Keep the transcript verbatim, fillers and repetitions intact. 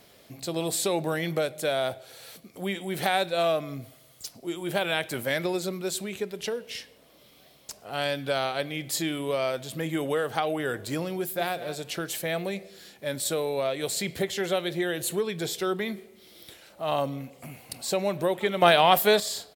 It's a little sobering, but uh, we, we've had um, we, we've had an act of vandalism this week at the church, and uh, I need to uh, just make you aware of how we are dealing with that as a church family. And so uh, you'll see pictures of it here. It's really disturbing. Um, someone broke into my office